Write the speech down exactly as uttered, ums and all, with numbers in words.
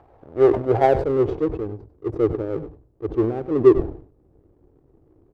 you you have some restrictions, it's okay, but you're not going to get